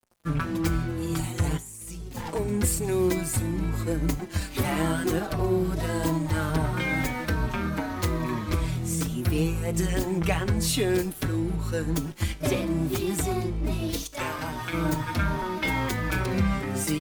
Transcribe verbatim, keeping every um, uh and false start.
Ja, lass sie uns nur suchen, ferne oder nah. Sie werden ganz schön fluchen, denn wir sind nicht da.